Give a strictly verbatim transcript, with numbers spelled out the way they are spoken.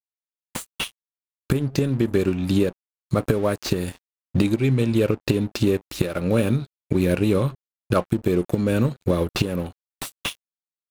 Piny tin bedo lyet ma pe wace. Digri me lyeto tin tye pyera angwen wi aryo dok bedo kumeno wa otyeno.